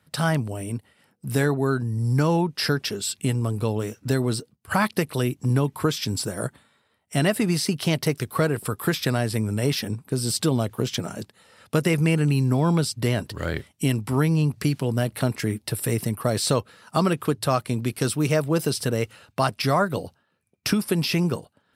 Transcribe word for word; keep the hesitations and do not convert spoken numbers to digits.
time, Wayne, there were no churches in Mongolia. There was practically no Christians there. And F E B C can't take the credit for Christianizing the nation because it's still not Christianized. But they've made an enormous dent right. in bringing people in that country to faith in Christ. So I'm going to quit talking because we have with us today Botjargal Tufanshingil,